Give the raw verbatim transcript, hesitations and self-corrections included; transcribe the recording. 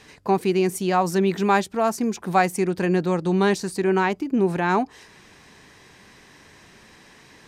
Confidencia aos amigos mais próximos que vai ser o treinador do Manchester United no verão.